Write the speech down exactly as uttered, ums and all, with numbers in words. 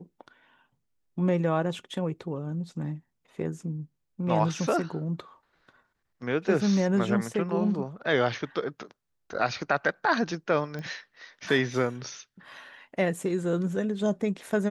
O melhor, acho que tinha oito anos, né? Fez em menos de um Nossa, segundo. meu Fez em Deus, menos mas de é um muito segundo. novo. É, eu acho que eu tô- eu tô- acho que tá até tarde então, né? Seis anos. É, seis anos ele já tem que fazer